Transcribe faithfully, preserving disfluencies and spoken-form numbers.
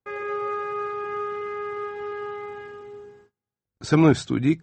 Со мной в студии